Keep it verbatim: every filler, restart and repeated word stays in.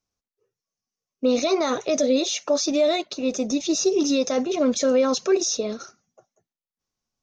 Mais Reinhard Heydrich considérait qu'il était difficile d'y établir une surveillance policière.